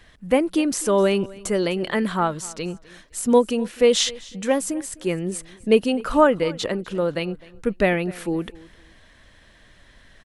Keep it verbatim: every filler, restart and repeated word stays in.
Then came sowing, tilling and harvesting, smoking fish, dressing skins, making cordage and clothing, preparing food.